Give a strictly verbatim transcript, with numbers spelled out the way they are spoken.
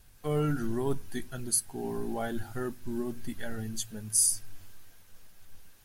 Earl wrote the underscore while Herb wrote the arrangements.